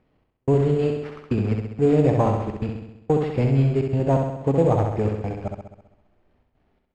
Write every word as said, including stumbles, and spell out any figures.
同時に、スキーにプロエレファンツに高知県民で入団ことが発表された。